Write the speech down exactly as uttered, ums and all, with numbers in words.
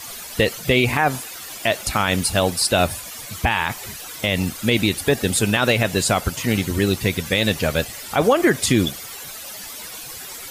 that they have at times held stuff back, and maybe it's bit them. So now they have this opportunity to really take advantage of it. I wonder, too,